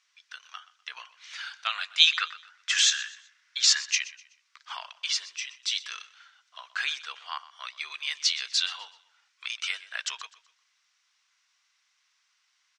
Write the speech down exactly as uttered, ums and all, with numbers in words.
等嘛，对吧？当然，第一个就是益生菌。好，益生菌记得哦，可以的话哦，有年纪了之后，每天来做个